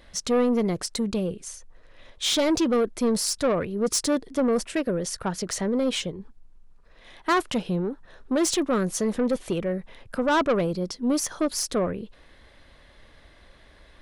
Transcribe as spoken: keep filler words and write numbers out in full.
during the next two days. Shantyboat Tim's story withstood the most rigorous cross-examination. After him, Mister Bronson from the theater corroborated Miss Hope's story